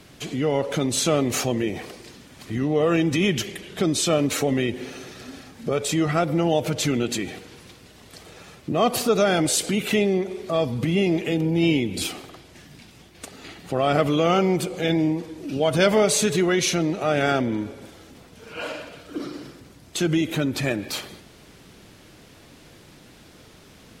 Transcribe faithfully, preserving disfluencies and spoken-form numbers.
your concern for me. You were indeed concerned for me, but you had no opportunity. Not that I am speaking of being in need, for I have learned in whatever situation I am to be content.